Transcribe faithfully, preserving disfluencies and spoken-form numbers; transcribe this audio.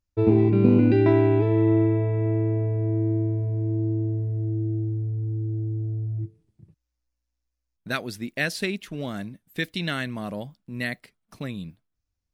That was the S H one fifty-nine model Neck Clean.